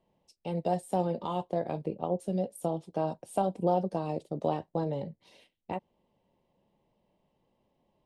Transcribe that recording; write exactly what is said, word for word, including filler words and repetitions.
and best-selling author of The Ultimate Self Self-Love Guide for Black Women.